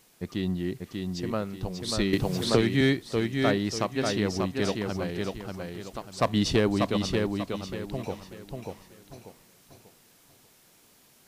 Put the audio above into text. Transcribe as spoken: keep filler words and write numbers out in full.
嘅建議，建議。請問同事同對於對於第十一次嘅會議記錄係咪記錄係咪十二次嘅會議記錄係咪通過？通過。